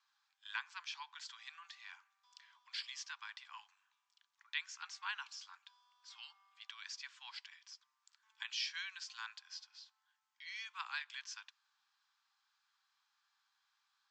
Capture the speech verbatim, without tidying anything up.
Langsam schaukelst du hin und her und schließt dabei die Augen. Du denkst ans Weihnachtsland, so wie du es dir vorstellst. Ein schönes Land ist es. Überall glitzert